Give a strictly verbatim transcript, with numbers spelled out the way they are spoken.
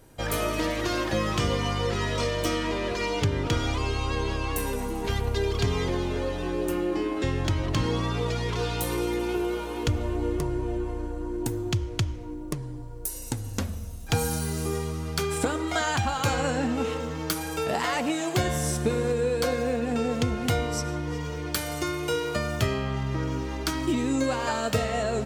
You are there